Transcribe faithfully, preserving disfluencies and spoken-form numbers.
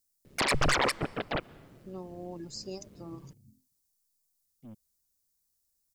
No, lo siento.